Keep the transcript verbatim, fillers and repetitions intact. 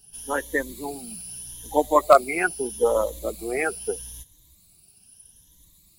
nós temos um, um comportamento da, da doença